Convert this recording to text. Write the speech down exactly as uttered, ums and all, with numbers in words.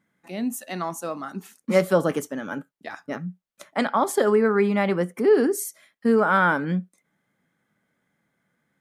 seconds and also a month. It feels like it's been a month. Yeah. Yeah. And also we were reunited with Goose, who um